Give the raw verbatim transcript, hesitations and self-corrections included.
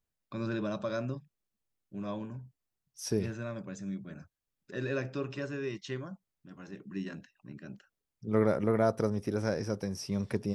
cuando se le van apagando uno a uno. Esa Sí, escena me parece muy buena. El, el actor que hace de Chema me parece brillante, me encanta. logra, logra transmitir esa, esa tensión que tiene